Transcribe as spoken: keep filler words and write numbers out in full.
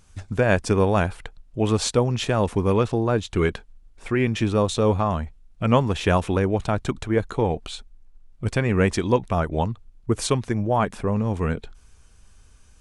There, to the left, was a stone shelf with a little ledge to it, three inches or so high, and on the shelf lay what I took to be a corpse. At any rate it looked like one, with something white thrown over it.